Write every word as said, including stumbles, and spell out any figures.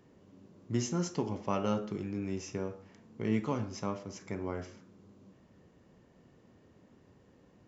business took her father to Indonesia where he got himself a second wife